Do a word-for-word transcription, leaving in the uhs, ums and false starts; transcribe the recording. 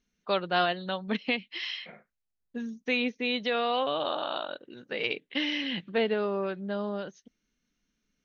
acordaba el nombre. Sí, sí, yo sí, pero no.